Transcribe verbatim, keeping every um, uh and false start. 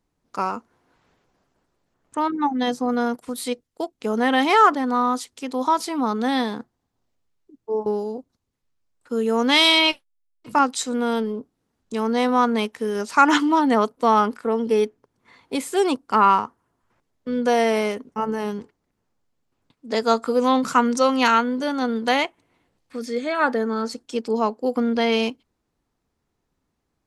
그러니까 그런 면에서는 굳이 꼭 연애를 해야 되나 싶기도 하지만은 뭐 그 연애가 주는 연애만의 그 사랑만의 어떠한 그런 게 있, 있으니까. 근데 나는 내가 그런 감정이 안 드는데 굳이 해야 되나 싶기도 하고. 근데